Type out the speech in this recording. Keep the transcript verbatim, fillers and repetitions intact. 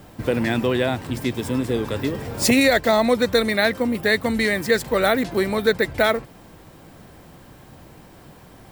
Permeando ya instituciones educativas. Sí, acabamos de terminar el comité de convivencia escolar y pudimos detectar